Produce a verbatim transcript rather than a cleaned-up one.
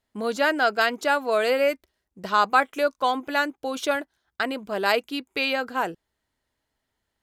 म्हज्या नगांच्या वळेरेंत धा बाटल्यो कॉम्प्लान पोशण आनी भलायकी पेय घाल.